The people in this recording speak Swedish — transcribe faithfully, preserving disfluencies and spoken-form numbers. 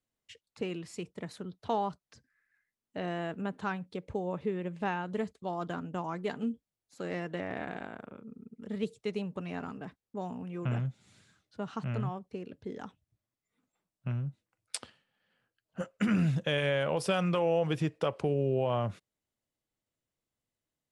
till sitt resultat eh, med tanke på hur vädret var den dagen, så är det riktigt imponerande vad hon gjorde. Mm. Så hatten mm. av till Pia. Mm. eh, och sen då om vi tittar på